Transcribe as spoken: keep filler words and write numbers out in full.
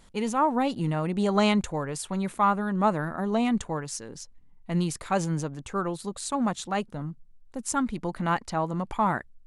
It is all right, you know, to be a land tortoise when your father and mother are land tortoises, and these cousins of the turtles look so much like them that some people cannot tell them apart.